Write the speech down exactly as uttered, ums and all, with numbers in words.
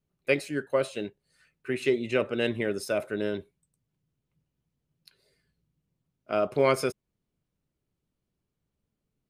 thanks for your question. Appreciate you jumping in here this afternoon. Uh, Puan says,